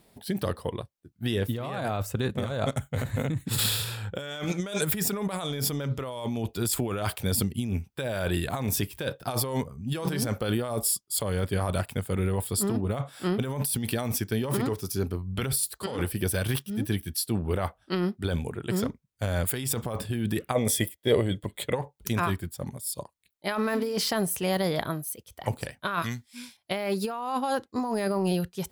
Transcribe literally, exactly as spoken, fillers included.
också inte har kollat. V F V. Ja, ja absolut. Ja, ja. Men finns det någon behandling som är bra mot svårare akne som inte är i ansiktet? Alltså jag till mm. exempel, jag sa ju att jag hade akne för och det var ofta mm. stora. Mm. Men det var inte så mycket i ansiktet. Jag fick mm. ofta till exempel bröstkorg. Mm. Fick jag säga riktigt, mm. riktigt stora mm. blämmor liksom. Mm. För jag gissar på att hud i ansikte och hud på kropp är inte ja. riktigt samma sak. Ja, men vi är känsligare i ansiktet. Okej. Okay. Ja. Mm. Jag har många gånger gjort